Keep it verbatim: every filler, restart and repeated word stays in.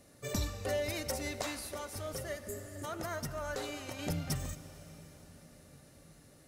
विश्वास से मना करी